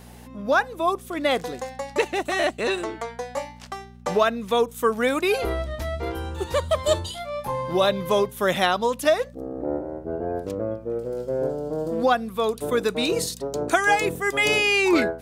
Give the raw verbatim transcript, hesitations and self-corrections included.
One vote for Nedley. One vote for Rudy. One vote for Hamilton. One vote for the Beast. Hooray for me!